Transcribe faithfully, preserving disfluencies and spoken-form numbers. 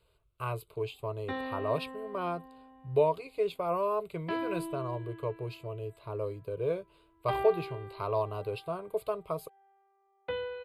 از پشتوانه طلاش می اومد. باقی کشورها هم که میدونستن آمریکا پشتوانه طلایی داره و خودشون طلا نداشتن، گفتن پس